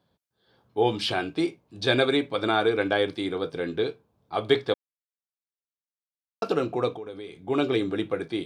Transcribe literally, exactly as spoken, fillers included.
ஓம் சாந்தி. ஜனவரி பதினாறு ரெண்டாயிரத்தி இருபத்தி ரெண்டு. அவ்யக்த கூட கூடவே குணங்களையும் வெளிப்படுத்தி